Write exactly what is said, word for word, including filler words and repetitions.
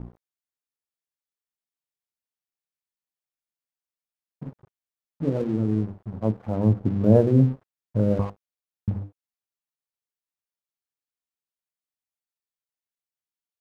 يلا بينا نحط حيوان في دماغي. آه،